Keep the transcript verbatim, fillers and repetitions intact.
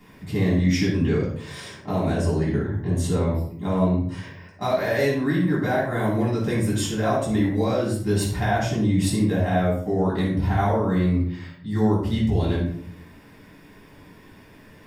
can, you shouldn't do it um, as a leader. And so, um, uh, and reading your background, one of the things that stood out to me was this passion you seem to have for empowering your people and